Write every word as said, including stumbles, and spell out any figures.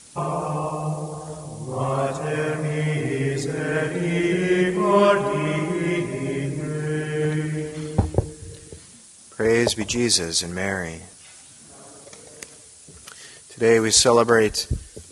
Mater misericordiae. Praise be Jesus and Mary. Today we celebrate